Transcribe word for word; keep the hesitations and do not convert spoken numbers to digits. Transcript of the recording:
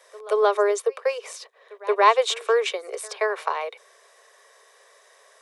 The lover is the priest. The ravaged virgin is terrified.